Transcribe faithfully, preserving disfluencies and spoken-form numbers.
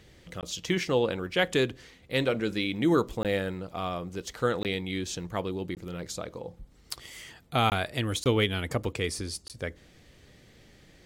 constitutional and rejected, and under the newer plan um, that's currently in use and probably will be for the next cycle. Uh, and we're still waiting on a couple cases that